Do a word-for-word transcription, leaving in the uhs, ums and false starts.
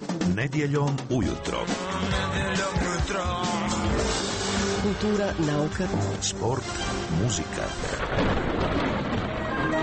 Nedjeljom ujutro. Nedjeljom ujutro. Kultura, nauka, sport, muzika.